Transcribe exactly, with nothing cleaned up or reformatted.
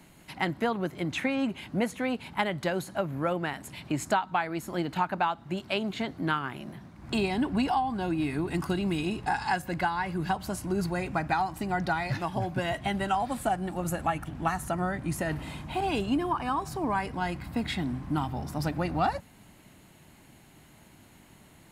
and filled with intrigue, mystery, and a dose of romance. He stopped by recently to talk about The Ancient Nine. Ian, we all know you, including me, uh, as the guy who helps us lose weight by balancing our diet and the whole bit. And then all of a sudden, what was it, like last summer, you said, hey, you know, I also write like fiction novels. I was like, wait, what?